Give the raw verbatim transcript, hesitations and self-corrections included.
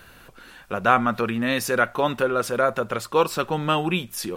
La dama torinese racconta la serata trascorsa con Maurizio,